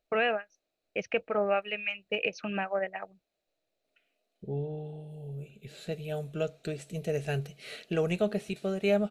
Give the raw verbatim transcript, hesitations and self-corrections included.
pruebas, es que probablemente es un mago del agua. Uy, eso sería un plot twist interesante. Lo único que sí podríamos